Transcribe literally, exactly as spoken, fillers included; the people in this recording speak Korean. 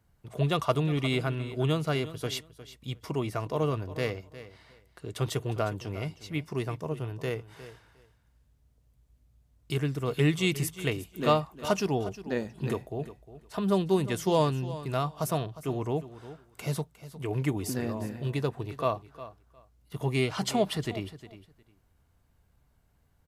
공장 가동률이 한 오 년 사이에 벌써 십이 퍼센트 이상 떨어졌는데, 그 전체 공단 중에 십이 퍼센트 이상 떨어졌는데, 예를 들어 엘지 디스플레이가 네. 파주로 네. 옮겼고 네. 삼성도 이제 수원이나 화성 쪽으로 계속 계속 옮기고 있어요. 네. 네. 옮기다 보니까 이제 거기에 하청업체들이